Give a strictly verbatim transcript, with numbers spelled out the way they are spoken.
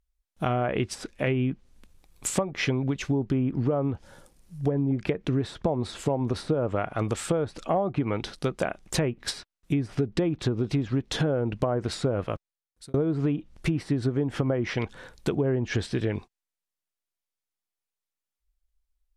Uh, it's a function which will be run when you get the response from the server, and the first argument that that takes is the data that is returned by the server. So those are the pieces of information that we're interested in.